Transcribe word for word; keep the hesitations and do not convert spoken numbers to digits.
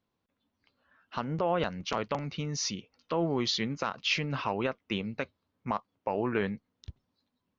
很多人在冬天時都會選擇穿厚一點的襪保暖